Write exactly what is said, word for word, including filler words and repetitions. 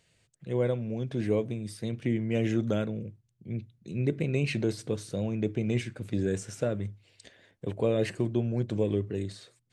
Eu era muito jovem e sempre me ajudaram, in- independente da situação, independente do que eu fizesse, sabe? Eu co- acho que eu dou muito valor pra isso.